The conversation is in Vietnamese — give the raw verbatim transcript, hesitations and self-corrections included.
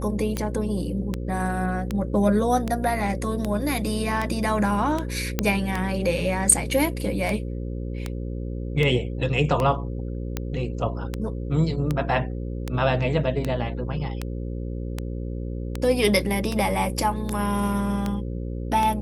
công ty cho tôi nghỉ một uh, một tuần luôn. Đâm ra là tôi muốn là đi uh, đi đâu đó dài ngày để uh, giải stress kiểu vậy. Ghê vậy, được nghỉ tuần không? Đi tuần hả? Bà, bà, mà bà nghĩ là bà đi Đà Lạt được mấy ngày? Tôi dự định là đi Đà Lạt trong uh, ba